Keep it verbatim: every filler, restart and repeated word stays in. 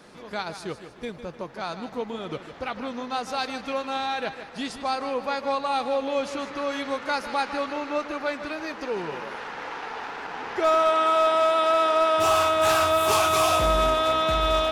Cássio tenta tocar no comando para Bruno Nazário, entrou na área, disparou, vai rolar, rolou, chutou, Igor Cássio bateu no, no outro, vai entrando, entrou. Gol!